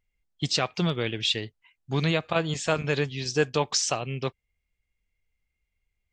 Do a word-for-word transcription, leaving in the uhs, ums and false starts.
Hiç yaptı mı böyle bir şey? Bunu yapan insanların yüzde doksan